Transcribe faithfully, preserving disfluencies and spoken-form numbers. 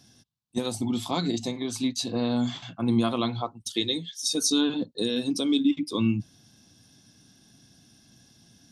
Ja, das ist 'ne gute Frage. Ich denke, das liegt, äh, an dem jahrelang harten Training, das jetzt, äh, äh, hinter mir liegt und